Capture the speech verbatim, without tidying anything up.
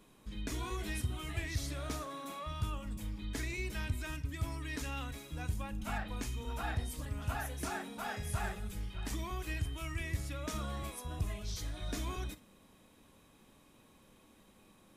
Good inspiration, clean hands and pure in heart. That's what keeps hey, us going. Hey, hey, hey, hey, hey. Good inspiration. Good inspiration.